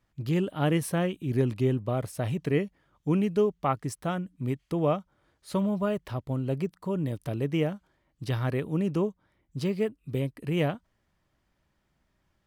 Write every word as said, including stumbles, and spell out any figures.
ᱜᱮᱞᱟᱨᱮᱥᱟᱭ ᱤᱨᱟᱹᱞᱜᱮᱞ ᱵᱟᱨ ᱥᱟᱹᱦᱤᱛ ᱨᱮ ᱩᱱᱤ ᱫᱚ ᱯᱟᱠᱤᱥᱛᱷᱟᱱ ᱢᱤᱫ ᱛᱚᱣᱟ ᱥᱚᱢᱚᱵᱟᱭ ᱛᱷᱟᱯᱚᱱ ᱞᱟᱹᱜᱤᱫ ᱠᱚ ᱱᱮᱣᱛᱟ ᱞᱮᱫᱮᱭᱟ, ᱡᱟᱦᱟᱸᱨᱮ ᱩᱱᱤ ᱫᱚ ᱡᱮᱜᱮᱫ ᱵᱮᱝᱠ ᱨᱮᱭᱟᱜ